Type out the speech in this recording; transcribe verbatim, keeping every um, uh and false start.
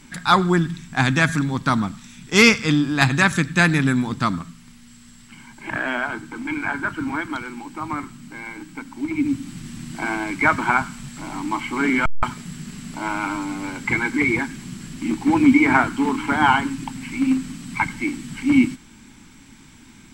أول أهداف المؤتمر. إيه الأهداف الثانية للمؤتمر؟ من الأهداف المهمة للمؤتمر تكوين جبهة مصرية كندية يكون ليها دور فاعل في حاجتين، في